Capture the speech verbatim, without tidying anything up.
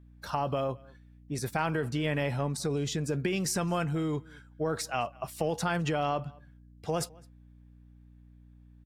Cabo. He's the founder of D N A Home Solutions, and being someone who works a, a full-time job plus